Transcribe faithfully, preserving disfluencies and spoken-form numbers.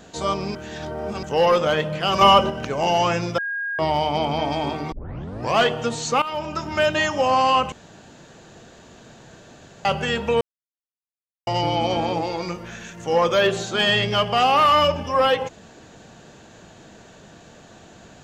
For they cannot join the song, like the sound of many waters happy blown, for they sing about great